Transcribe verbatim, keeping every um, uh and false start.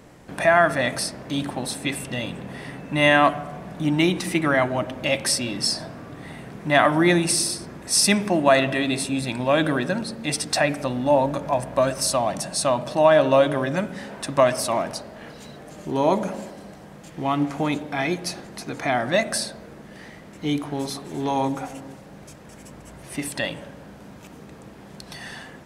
The power of x equals fifteen. Now, you need to figure out what x is. Now, a really s simple way to do this using logarithms is to take the log of both sides. So apply a logarithm to both sides. Log one point eight to the power of x equals log fifteen.